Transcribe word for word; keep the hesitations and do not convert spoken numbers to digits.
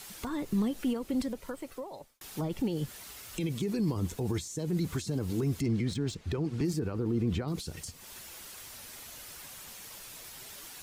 but might be open to the perfect role, like me. In a given month, over seventy percent of LinkedIn users don't visit other leading job sites.